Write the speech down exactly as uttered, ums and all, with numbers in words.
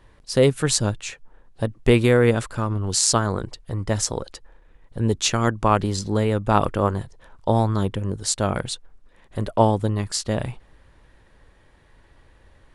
Save for such, that big area of common was silent and desolate, and the charred bodies lay about on it all night under the stars, and all the next day.